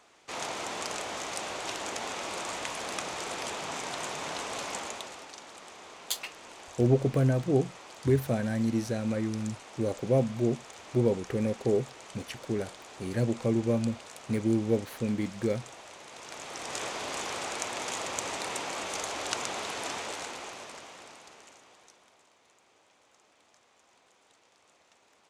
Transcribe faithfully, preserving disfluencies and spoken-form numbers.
Obukupa nabwo bwefaanaanyiriza amayuuni lwakuba bwo buba butonoko mu kikula era bukalubamu ne bwe buba bufumbiddwa.